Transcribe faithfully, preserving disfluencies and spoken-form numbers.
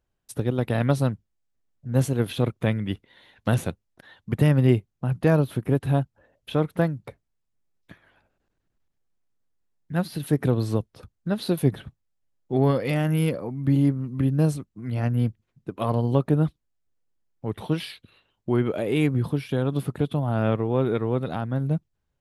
استغلك يعني مثلا الناس اللي في شارك تانك دي مثلا بتعمل ايه؟ ما بتعرض فكرتها في شارك تانك. نفس الفكرة بالظبط، نفس الفكرة. ويعني بي... بالناس يعني تبقى على الله كده وتخش، ويبقى ايه، بيخش يعرضوا فكرتهم على رواد رواد الاعمال ده.